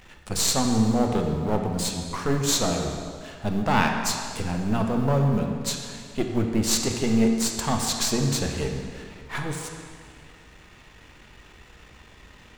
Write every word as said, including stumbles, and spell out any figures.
for some modern Robinson Crusoe, and that, in another moment, it would be sticking its tusks into him. How